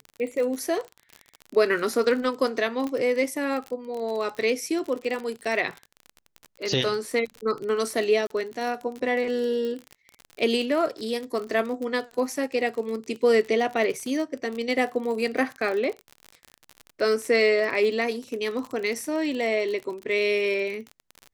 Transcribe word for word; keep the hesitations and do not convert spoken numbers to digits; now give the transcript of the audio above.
que se usa. Bueno, nosotros no encontramos eh, de esa como a precio porque era muy cara. Sí, Entonces no, no nos salía a cuenta comprar el, el hilo y encontramos una cosa que era como un tipo de tela parecido que también era como bien rascable. Entonces ahí la ingeniamos con eso y le, le compré